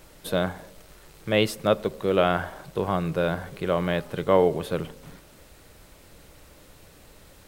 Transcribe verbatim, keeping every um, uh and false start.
meist natuke üle tuhande kilomeetri kaugusel.